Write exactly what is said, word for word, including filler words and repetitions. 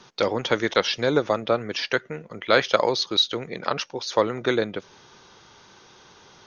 Darunter wird das schnelle Wandern mit Stöcken und leichter Ausrüstung in anspruchsvollem Gelände